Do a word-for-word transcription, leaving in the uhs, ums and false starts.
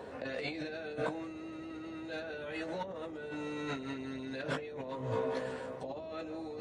أإذا كنا عظاما نخرة قالوا